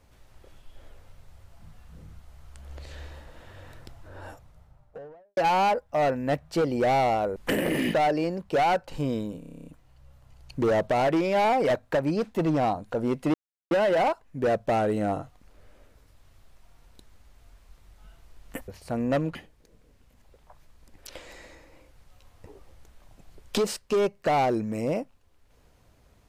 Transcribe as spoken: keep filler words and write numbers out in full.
यार और नच्चल यार कालीन क्या थी? व्यापारियां या कवित्रियां? कवित्रियां या व्यापारियां? संगम किसके काल में